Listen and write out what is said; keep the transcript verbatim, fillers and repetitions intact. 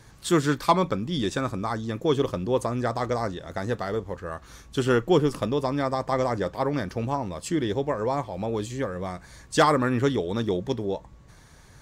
就是他们本地也现在很大意见，过去了很多咱们家大哥大姐，感谢白白跑车，就是过去很多咱们家大大哥大姐打肿脸充胖子，去了以后不耳湾好吗？我就去耳湾，家里面你说有呢，有不多。